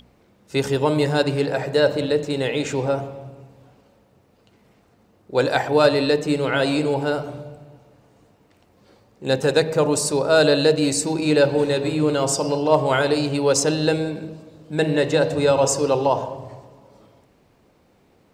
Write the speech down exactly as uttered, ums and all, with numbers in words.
في خضم هذه الأحداث التي نعيشها والأحوال التي نعاينها نتذكر السؤال الذي سئله نبينا صلى الله عليه وسلم: ما النجاة يا رسول الله؟